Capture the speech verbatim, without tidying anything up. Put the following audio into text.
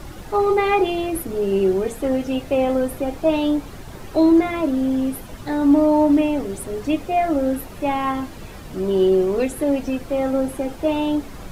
O nariz meu urso de pelúcia tem, um nariz, amo meu urso de pelúcia. Meu urso de pelúcia tem